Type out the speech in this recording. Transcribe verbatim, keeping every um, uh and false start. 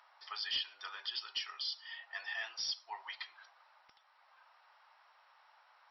position in the legislatures and hence were weakened.